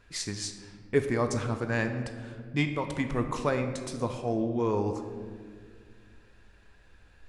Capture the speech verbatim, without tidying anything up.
Pieces, if they are to have an end, need not be proclaimed to the whole world.